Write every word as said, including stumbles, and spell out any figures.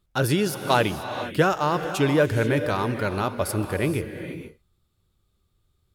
عزیز قاری، کیا آپ چڑیا گھر میں کام کرنا پسند کریں گے؟